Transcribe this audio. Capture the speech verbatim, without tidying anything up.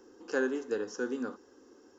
calories that a serving of